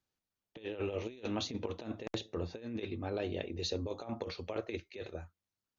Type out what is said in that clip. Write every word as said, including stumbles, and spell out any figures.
Pero los ríos más importantes proceden del Himalaya y desembocan por su parte izquierda.